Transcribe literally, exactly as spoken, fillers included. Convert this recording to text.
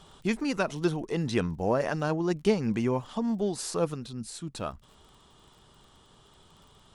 Give me that little Indian boy, and I will again be your humble servant and suitor.